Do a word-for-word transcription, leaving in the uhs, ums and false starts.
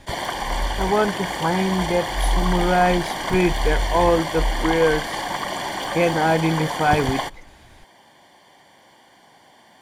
I want to find that samurai spirit that all the players can identify with.